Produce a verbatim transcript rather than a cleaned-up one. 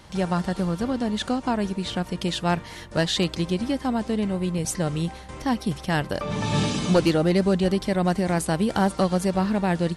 دیگر وحدت حوزه با دانشگاه برای پیشرفت کشور و شکل‌گیری تمدن نوین اسلامی تاکید کرد. مدیر عامل بنیاد کرامت رضوی از آغاز بهره برداری